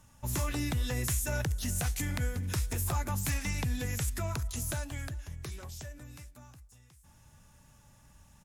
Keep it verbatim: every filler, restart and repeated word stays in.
En folie, les seuls qui s'accumulent, des frags en série, les scores qui s'annulent, il enchaîne les parties.